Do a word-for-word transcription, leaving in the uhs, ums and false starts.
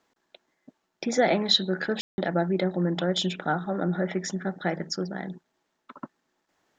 Dieser englische Begriff scheint aber wiederum im deutschen Sprachraum am häufigsten verbreitet zu sein.